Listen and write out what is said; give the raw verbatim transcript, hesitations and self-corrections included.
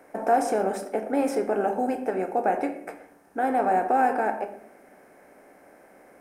Vaata asjaolust, et mees võib olla huvitav ja kobe tükk, naine vajab aega,